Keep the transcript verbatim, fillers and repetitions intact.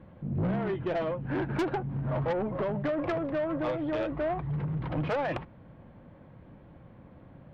There we go. Oh, go, go, go, go, go, oh, go, go. I'm trying.